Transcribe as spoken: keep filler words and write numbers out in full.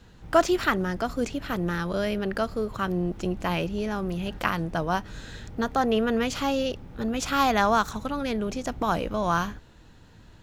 ก็ที่ผ่านมาก็คือที่ผ่านมาเว้ยมันก็คือความจริงใจที่เรามีให้กันแต่ว่าณตอนนี้มันไม่ใช่มันไม่ใช่แล้วอ่ะเขาก็ต้องเรียนรู้ที่จะปล่อยเปล่าวะ